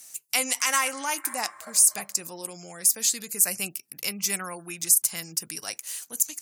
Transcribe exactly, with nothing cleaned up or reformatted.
And and I like that perspective a little more, especially because I think in general we just tend to be like, let's make